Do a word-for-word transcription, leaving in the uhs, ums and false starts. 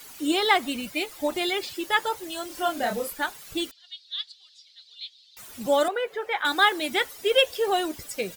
ইয়েলাগিরিতে হোটেলের শীতাতপ নিয়ন্ত্রণ ব্যবস্থা ঠিকভাবে কাজ করছে না বলে গরমের চোটে আমার মেজাজ তিরিক্ষি হয়ে উঠছে।